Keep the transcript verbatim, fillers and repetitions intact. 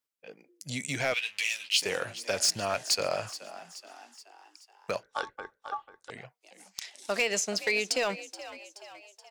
you you have an advantage there. That's not uh, well. There you go. Okay, this one's for you too.